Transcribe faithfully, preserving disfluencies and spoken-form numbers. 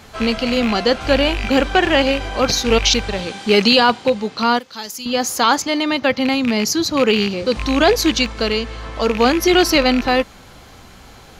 करने के लिए मदद करें, घर पर रहे और सुरक्षित रहे। यदि आपको बुखार, खांसी या सांस लेने में कठिनाई महसूस हो रही है तो तुरंत सूचित करें और वन ज़ीरो सेवन फाइव